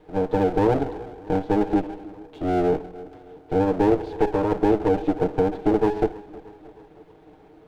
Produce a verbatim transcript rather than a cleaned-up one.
não está rodando, então temos que, que treinar bem, se preparar bem para esse tanto que ele vai ser